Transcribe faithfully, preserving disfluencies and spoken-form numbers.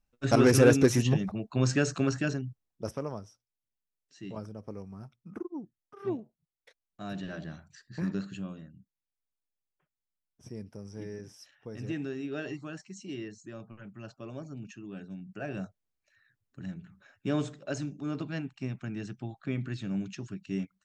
Es Tal que, es vez que no, era no escuché especismo. bien. ¿Cómo, cómo es que, hace- cómo es que hacen? Las palomas. ¿Cómo Sí. hace una paloma? Ru, ru. Ah, ya, ya. Es que no te he escuchado bien. Sí, Sí, pues. entonces puede ser. Entiendo. Igual, igual es que sí es, digamos, por ejemplo, las palomas en muchos lugares son plaga, por ejemplo. Digamos, hace un un dato que, que aprendí hace poco que me impresionó mucho fue que